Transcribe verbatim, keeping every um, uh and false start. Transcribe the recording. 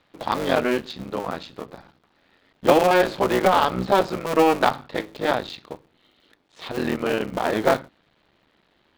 광야를 진동하시도다. 여호와의 소리가 암사슴으로 낙태케 하시고 살림을 맑게